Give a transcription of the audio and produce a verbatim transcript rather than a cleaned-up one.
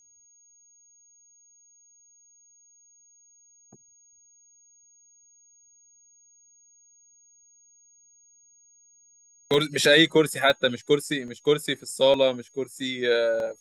كر- مش اي كرسي، حتى مش كرسي، مش كرسي في الصالة، مش كرسي آه،